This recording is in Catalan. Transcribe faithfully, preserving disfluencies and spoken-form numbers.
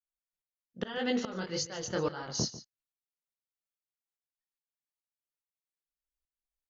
Rarament forma cristalls tabulars.